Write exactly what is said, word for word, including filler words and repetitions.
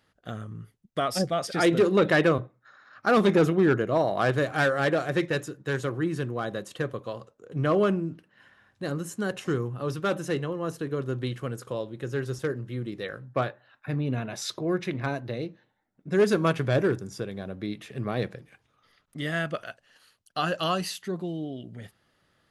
Um, that's I, that's just I the... do look. I don't. I don't think that's weird at all. I think I I, don't, I think that's there's a reason why that's typical. No one. Now that's not true. I was about to say no one wants to go to the beach when it's cold because there's a certain beauty there. But I mean, on a scorching hot day, there isn't much better than sitting on a beach, in my opinion. Yeah, but I I struggle with